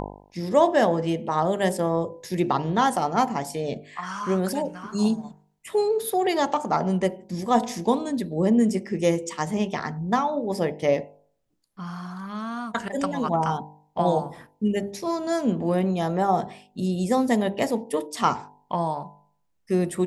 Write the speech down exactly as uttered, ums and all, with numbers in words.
유럽의 어디 마을에서 둘이 만나잖아, 다시. 아, 그러면서 그랬나? 이 어. 총소리가 딱 나는데 누가 죽었는지 뭐 했는지 그게 자세하게 안 나오고서 이렇게 아, 딱 그랬던 것 끝난 거야. 같다. 어, 어, 근데 투는 뭐였냐면 이 이 선생을 계속 쫓아. 어. 그